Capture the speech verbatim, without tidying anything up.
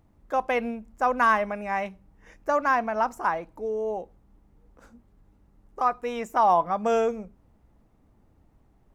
ก็เป็นเจ้านายมันไงเจ้านายมันรับสายกูตอนตีสองอะมึง